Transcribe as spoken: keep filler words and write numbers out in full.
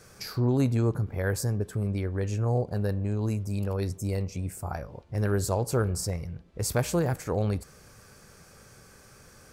truly do a comparison between the original and the newly denoised D N G file, and the results are insane, especially after only